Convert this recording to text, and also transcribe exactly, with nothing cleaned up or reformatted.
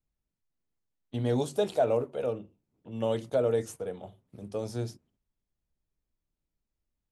Y me gusta el calor, pero no el calor extremo. Entonces,